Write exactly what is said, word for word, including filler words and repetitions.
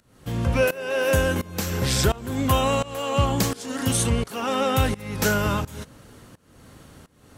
Ben жаныма жүрсің қайда?